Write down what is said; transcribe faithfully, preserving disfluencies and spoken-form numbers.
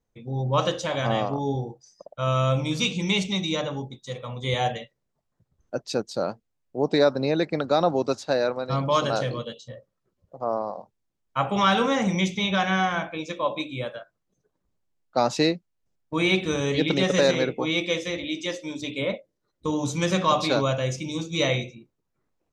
वो बहुत अच्छा गाना है वो। हाँ। म्यूजिक हिमेश ने दिया था वो पिक्चर का, मुझे याद है। अच्छा अच्छा। वो तो याद नहीं है, लेकिन गाना बहुत अच्छा है यार, मैंने हाँ बहुत सुना अच्छा है, है। बहुत अच्छा है। हाँ। आपको मालूम है हिमेश ने ये गाना कहीं से कॉपी किया था? कहाँ से? कोई एक ये तो नहीं रिलीजियस पता यार ऐसे मेरे को। कोई एक ऐसे रिलीजियस म्यूजिक है, तो उसमें से कॉपी अच्छा। हुआ था, इसकी न्यूज भी आई थी।